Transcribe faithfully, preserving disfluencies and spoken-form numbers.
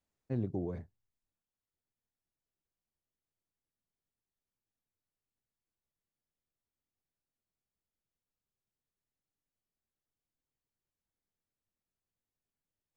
اللي جواه.